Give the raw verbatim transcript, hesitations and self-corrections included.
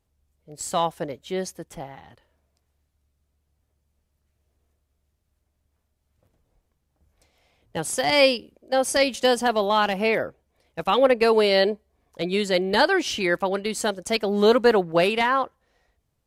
and soften it just a tad. Now say, now sage does have a lot of hair. If I want to go in and use another shear, if I want to do something, take a little bit of weight out,